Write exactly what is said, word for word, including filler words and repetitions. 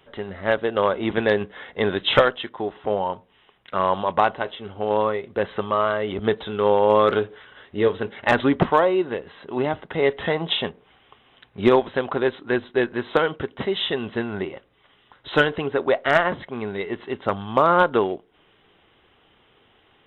in heaven or even in, in the churchical form. Um, as we pray this, we have to pay attention. Because there's, there's, there's certain petitions in there, certain things that we're asking in there. It's, it's a model